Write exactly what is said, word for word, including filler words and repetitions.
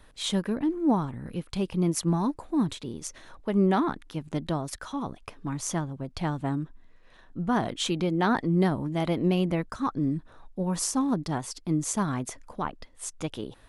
Sugar and water, if taken in small quantities, would not give the dolls colic, Marcella would tell them. But she did not know that it made their cotton or sawdust insides quite sticky.